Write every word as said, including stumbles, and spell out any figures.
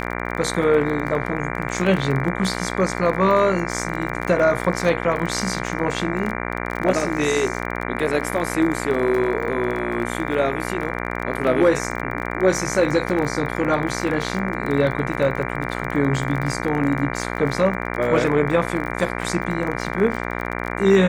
parce que d'un point de vue culturel, j'aime beaucoup ce qui se passe là-bas. T'as la frontière avec la Russie si tu veux enchaîner. Moi, Attends, c'est... le Kazakhstan, c'est où? C'est au, au sud de la Russie, non? Entre la Russie. Ouais, c'est... ouais, c'est ça, exactement. C'est entre la Russie et la Chine. Et à côté, t'as, t'as tous les trucs euh, Ouzbékistan, les, les petits trucs comme ça. Ouais, Moi, ouais. j'aimerais bien faire, faire tous ces pays un petit peu. Et